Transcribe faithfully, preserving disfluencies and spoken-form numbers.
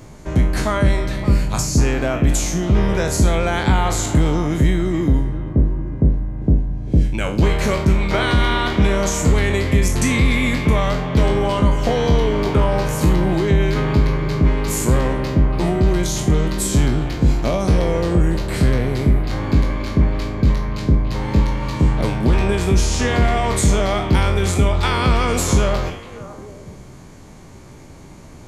Be kind, I said I'd be true, that's all I ask of you. Now wake up the madness when it gets deeper. Don't wanna hold on through it. From a whisper to a hurricane. And when there's no shelter and there's no answer,